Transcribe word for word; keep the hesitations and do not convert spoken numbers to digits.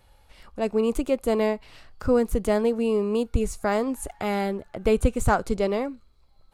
We're like, we need to get dinner. Coincidentally, we meet these friends and they take us out to dinner.